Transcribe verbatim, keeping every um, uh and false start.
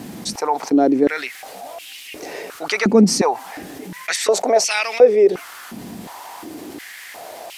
Você terá a oportunidade de ver ali. O que que aconteceu? As pessoas começaram a vir.